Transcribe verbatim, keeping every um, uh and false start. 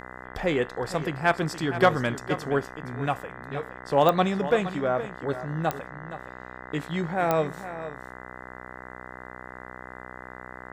pay it, or something happens to your government, it's worth nothing. Yep. So all that money in the bank you have, worth nothing. If you have